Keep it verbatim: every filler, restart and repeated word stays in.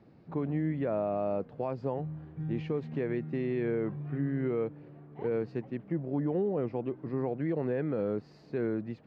connu il y a trois ans, des choses qui avaient été euh, plus... Euh, euh, c'était plus brouillon. Aujourd'hui, on aime euh, ce dispositif.